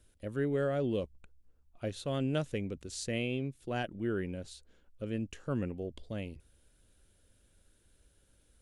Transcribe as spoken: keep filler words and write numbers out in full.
Everywhere I looked, I saw nothing but the same flat weariness of interminable plain.